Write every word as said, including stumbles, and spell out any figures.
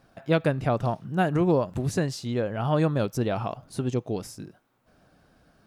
要更跳痛。那如果不胜息了，然后又没有治疗好，是不是就过世了？